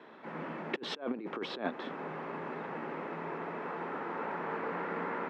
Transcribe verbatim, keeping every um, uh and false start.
to seventy percent.